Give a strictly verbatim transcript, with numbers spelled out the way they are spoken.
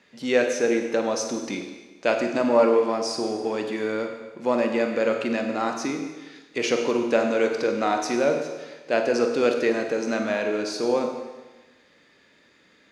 Ilyet szerintem az tuti. Tehát itt nem arról van szó, hogy van egy ember, aki nem náci, és akkor utána rögtön náci lett. Tehát ez a történet ez nem erről szól.